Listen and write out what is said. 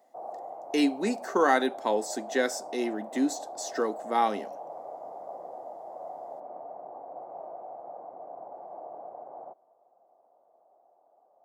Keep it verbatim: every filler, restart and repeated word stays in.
A weak carotid pulse suggests a reduced stroke volume.